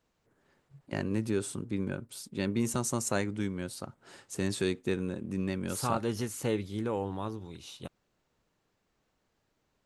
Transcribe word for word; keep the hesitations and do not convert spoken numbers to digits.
Yani ne diyorsun bilmiyorum. Yani bir insan sana saygı duymuyorsa, senin söylediklerini dinlemiyorsa. Sadece sevgiyle olmaz bu iş.